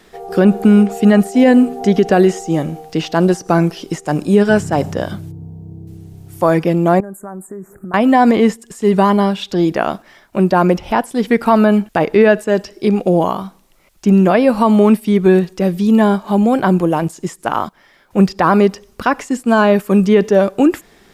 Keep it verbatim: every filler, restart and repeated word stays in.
Gründen, finanzieren, digitalisieren. Die Standesbank ist an Ihrer Seite. Folge neunundzwanzig. Mein Name ist Silvana Strieder und damit herzlich willkommen bei Ö A Z im Ohr. Die neue Hormonfibel der Wiener Hormonambulanz ist da und damit praxisnahe, fundierte und